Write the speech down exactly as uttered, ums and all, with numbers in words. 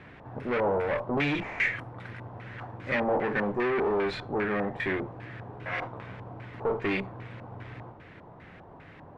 little leech. And what we're going to do is we're going to put the